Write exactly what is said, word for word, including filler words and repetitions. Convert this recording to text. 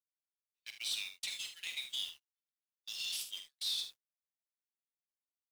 Episode two hundred eighty-one, All Forks.